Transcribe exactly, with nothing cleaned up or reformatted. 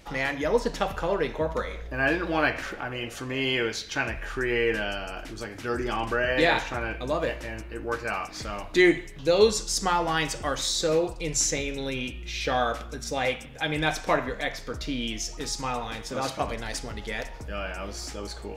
Man, yellow's a tough color to incorporate. And I didn't want to, I mean, for me, it was trying to create a, it was like a dirty ombre. Yeah, I was trying to, I love it. And it worked out, so. Dude, those smile lines are so insanely sharp. It's like, I mean, that's part of your expertise is smile lines, so that's, that's probably a nice one to get. Yeah, yeah, that was, that was cool.